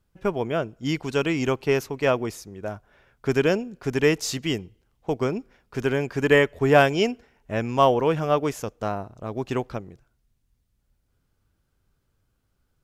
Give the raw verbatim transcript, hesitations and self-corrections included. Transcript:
살펴보면 이 구절을 이렇게 소개하고 있습니다. 그들은 그들의 집인 혹은 그들은 그들의 고향인 엠마오로 향하고 있었다라고 기록합니다.